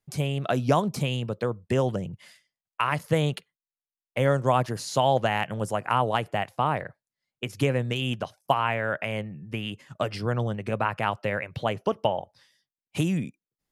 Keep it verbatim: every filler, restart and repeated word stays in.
team, a young team, but they're building. I think Aaron Rodgers saw that and was like, I like that fire. It's given me the fire and the adrenaline to go back out there and play football. He